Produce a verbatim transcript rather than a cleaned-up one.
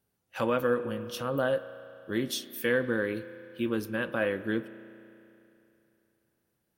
However, when Charlotte reached Fairbury, he was met by a group